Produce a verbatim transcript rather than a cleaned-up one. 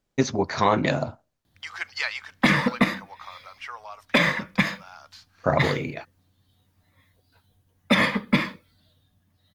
It's Wakanda. You could, yeah, you could totally make a Wakanda. I'm sure a lot of people have done that. Probably, yeah.